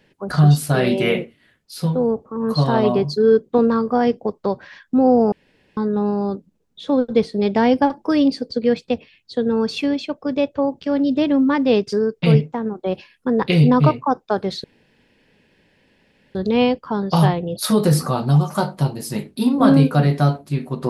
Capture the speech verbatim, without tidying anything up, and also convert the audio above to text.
関私、西で。そっそう、関西でか。ずっと長いこと、もう、あの、そうですね、大学院卒業して、その就職で東京に出るまでずっといえ、たので、まあ、な、え、え、長かったですね、関あ、西に住そうですか。長かったんですね。院まで行かんで。れたっていうこと